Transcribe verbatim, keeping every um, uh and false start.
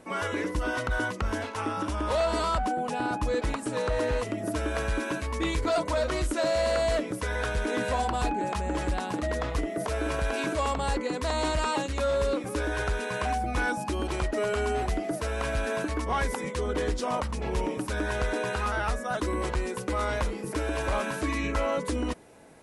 Oh buna kwebise biko kwebise ifoma gemera ifoma gemera yo business go dey pay voice go dey chop mo my answer go dey smile from zero to